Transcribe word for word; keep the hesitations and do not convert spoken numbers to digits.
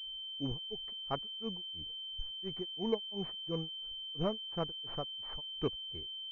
উভয়পক্ষের শাটলগুলি শরিকের মূল অংশের জন্য প্রধান শাটলের সাথে শক্ত থাকে।